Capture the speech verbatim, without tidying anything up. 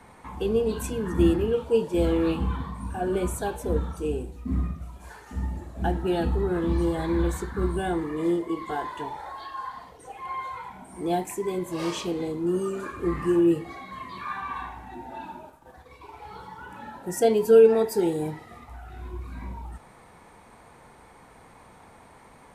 Èní ni Tuesday, èní ló pé ìjẹrin alẹ́ Saturday. A gbéra kúrò nílé a lọ sí program ní Ìbàdàn. Ní accident yẹn ṣẹlẹ̀ ní Ògèrè. Kò sẹ́ni tó rí mọ́tò yẹn.